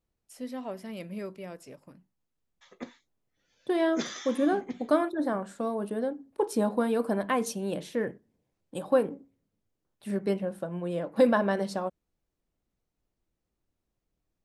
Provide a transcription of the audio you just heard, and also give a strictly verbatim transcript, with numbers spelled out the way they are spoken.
其实好像也没有必要结婚。对呀，我觉得我刚刚就想说，我觉得不结婚，有可能爱情也是也会，就是变成坟墓，也会慢慢的消。